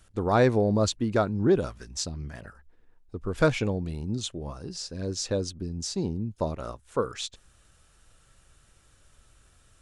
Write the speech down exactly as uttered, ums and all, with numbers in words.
The rival must be gotten rid of in some manner. The professional means was, as has been seen, thought of first.